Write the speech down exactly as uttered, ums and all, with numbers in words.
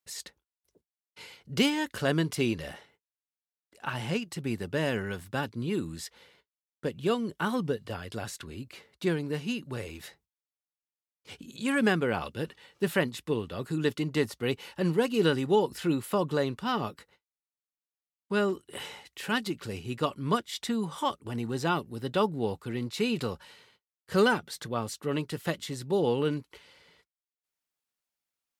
Dear Clementina, I hate to be the bearer of bad news, but young Albert died last week during the heat wave. You remember Albert, the French bulldog who lived in Didsbury and regularly walked through Fog Lane Park? Well, tragically, he got much too hot when he was out with a dog walker in Cheadle, collapsed whilst running to fetch his ball and...